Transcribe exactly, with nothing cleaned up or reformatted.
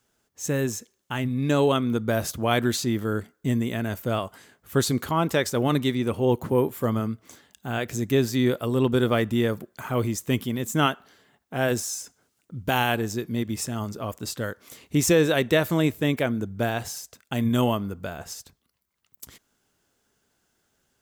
says, I know I'm the best wide receiver in the N F L. For some context, I want to give you the whole quote from him because uh, it gives you a little bit of idea of how he's thinking. It's not as bad as it maybe sounds off the start. He says, I definitely think I'm the best. I know I'm the best.